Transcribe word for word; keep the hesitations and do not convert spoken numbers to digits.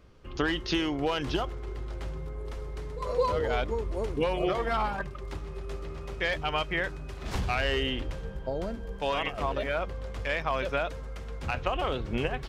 Three, two, one, jump. Whoa, oh god. Whoa, whoa, whoa. Whoa, oh god. Okay, I'm up here. I... Pulling? Pulling, holding up. Okay, Holly's yep. up. I thought I was next